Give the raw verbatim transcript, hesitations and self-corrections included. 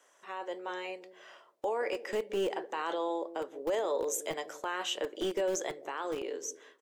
have in mind, or it could be a battle of wills and a clash of egos and values,